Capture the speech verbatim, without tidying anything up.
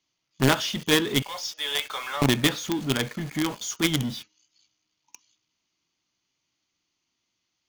L'archipel est considéré comme l'un des berceaux de la culture swahili.